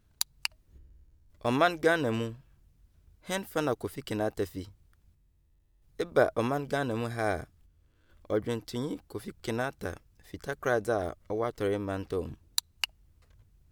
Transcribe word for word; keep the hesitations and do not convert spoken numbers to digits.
Ɔman Ghana mu, hemfa na Kofi Kinata fi? Eba ɔman Ghana mu ha a, ɔdwontonyi Kofi Kinata fi takradze a ɔwɔ atɔre mantam mu.